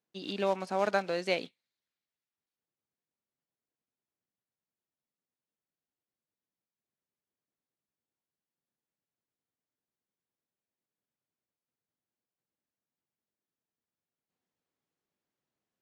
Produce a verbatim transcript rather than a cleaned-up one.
y, y lo vamos abordando desde ahí.